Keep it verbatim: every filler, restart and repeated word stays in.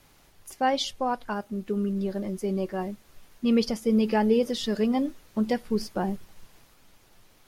Zwei Sportarten dominieren in Senegal, nämlich das senegalesische Ringen und der Fußball.